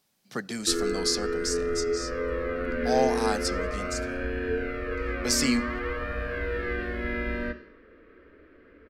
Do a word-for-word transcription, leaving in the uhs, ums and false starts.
produced from those circumstances. All odds are against you. But see,